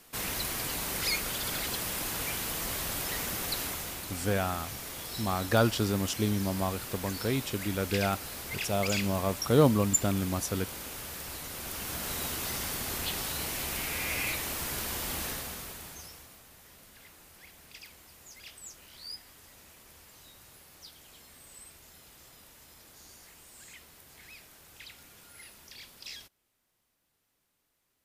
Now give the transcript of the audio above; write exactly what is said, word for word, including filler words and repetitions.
והמעגל שזה משלים עם המערכת הבנקאית שבלעדיה לצערנו הרב כיום לא ניתן למעשה לת...